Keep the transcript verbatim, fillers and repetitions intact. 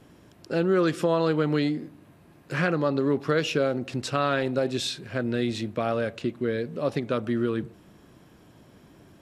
And really, finally, when we had them under real pressure and contained, they just had an easy bailout kick where I think they'd be really